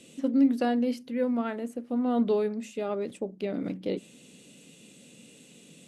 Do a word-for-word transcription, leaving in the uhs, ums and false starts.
Tadını güzelleştiriyor maalesef ama doymuş ya ve çok yememek gerek.